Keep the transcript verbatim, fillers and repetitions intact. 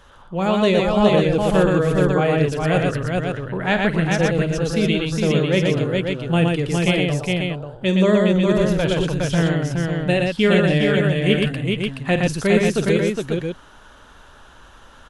While, While they applauded the fervor of their riotous brethren, or apprehended that the proceedings so irregular might give scandal, and learned with especial concern that here and there Achan had disgraced the good